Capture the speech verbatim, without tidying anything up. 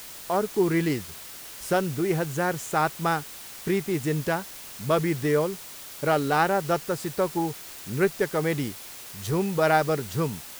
अर्को रिलिज सन् दुई हजार सातमा प्रीति जिन्टा, बबी देओल र लारा दत्तसितको नृत्य कमेडी झुम बराबर झुम